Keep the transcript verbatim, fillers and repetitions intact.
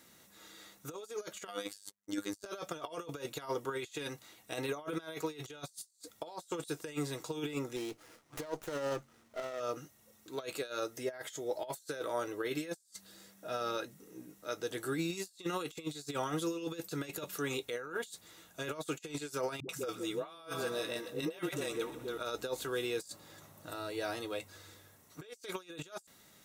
Those electronics, you can set up an auto bed calibration, and it automatically adjusts all sorts of things, including the delta, um, like uh, the actual offset on radius, uh, uh, the degrees, you know, it changes the arms a little bit to make up for any errors. Uh, it also changes the length of the rods and, and, and everything, the, the uh, delta radius, uh, yeah, anyway. Basically, it adjusts